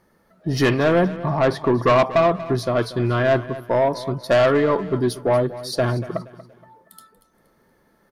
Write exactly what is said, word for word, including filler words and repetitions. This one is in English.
Jeanneret, a high school dropout, resides in Niagara Falls, Ontario with his wife Sandra.